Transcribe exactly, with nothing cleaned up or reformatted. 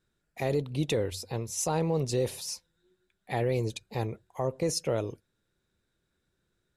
Added guitars, and Simon Jeffes arranged an orchestral.